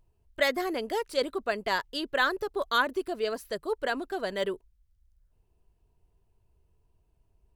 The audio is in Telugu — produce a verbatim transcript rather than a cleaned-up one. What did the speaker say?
ప్రధానంగా చెరకు పంట ఈ ప్రాంతపు ఆర్థిక వ్యవస్థకు ప్రముఖ వనరు.